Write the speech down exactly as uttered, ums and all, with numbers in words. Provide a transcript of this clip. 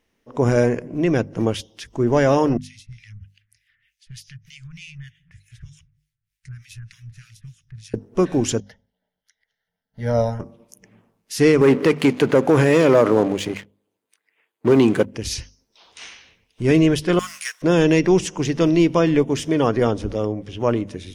kohe nimetamast, kui vaja on, siis hiljem. Sest et niikuinii need suhtlemised on seal suhteliselt põgusad ja see võib tekitada kohe eelarvamusi mõningates. Ja inimestel ongi, et näe, neid uskusid on nii palju, kus mina tean seda umbes valida.